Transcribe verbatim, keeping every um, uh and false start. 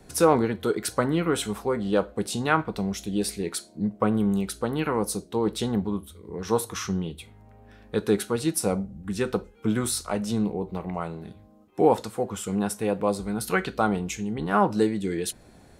В целом, говорит, то экспонируюсь в флоге я по теням, потому что если эксп... по ним не экспонироваться, то тени будут жестко шуметь. Эта экспозиция где-то плюс один от нормальной. По автофокусу у меня стоят базовые настройки, там я ничего не менял. Для видео я